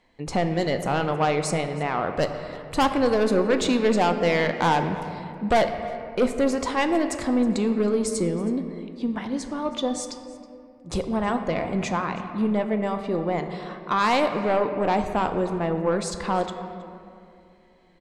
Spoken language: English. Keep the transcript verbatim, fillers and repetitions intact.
in ten minutes. I don't know why you're saying an hour, but I'm talking to those overachievers out there. Um, but if there's a time that it's coming due really soon, you might as well just get one out there and try. You never know if you'll win. I wrote what I thought was my worst college